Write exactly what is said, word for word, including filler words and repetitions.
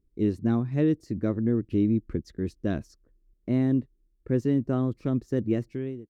It is now headed to Governor J B Pritzker's desk. And President Donald Trump said yesterday that